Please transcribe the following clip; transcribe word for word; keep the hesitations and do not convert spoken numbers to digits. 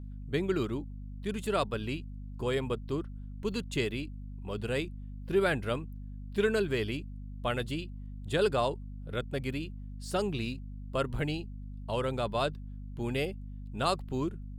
Bengaluru, Tiruchirappalli, Coimbatore, Puducherry, Madurai, Trivandrum, Tirunelveli, Panaji, Jalgaon, Ratnagiri, Sangli, Parbhani, Aurangabad, Pune, Nagpur.